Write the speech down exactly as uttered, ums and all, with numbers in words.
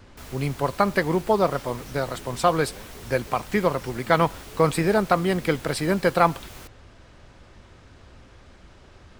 Un importante grupo de, de responsables del Partido Republicano consideran también que el presidente Trump